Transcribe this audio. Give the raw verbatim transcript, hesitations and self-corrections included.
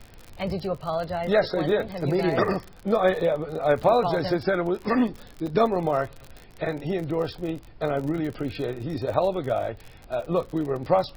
And did you apologize? Yes, I did. The meeting. No, I, I apologized. I said it was a dumb remark, and he endorsed me, and I really appreciate it. He's a hell of a guy. Uh, look, we were in pros